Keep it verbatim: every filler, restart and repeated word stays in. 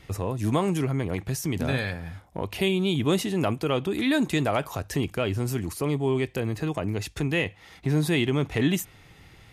그래서 유망주를 한 명 영입했습니다. 네. 어, 케인이 이번 시즌 남더라도 일 년 뒤에 나갈 것 같으니까 이 선수를 육성해보겠다는 태도가 아닌가 싶은데 이 선수의 이름은 벨리스